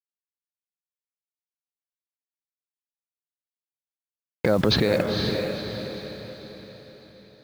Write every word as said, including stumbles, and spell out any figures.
Pues que